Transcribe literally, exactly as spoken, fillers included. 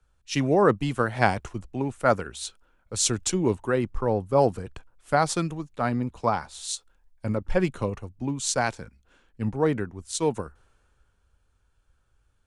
She wore a beaver hat with blue feathers, a surtout of gray pearl velvet fastened with diamond clasps, and a petticoat of blue satin embroidered with silver.